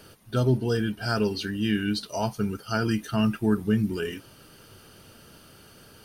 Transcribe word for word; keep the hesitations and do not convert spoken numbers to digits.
Double-bladed paddles are used, often with highly contoured wing blades.